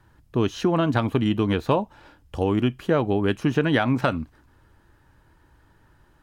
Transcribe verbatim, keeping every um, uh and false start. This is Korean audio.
또 시원한 장소로 이동해서 더위를 피하고 외출 시에는 양산.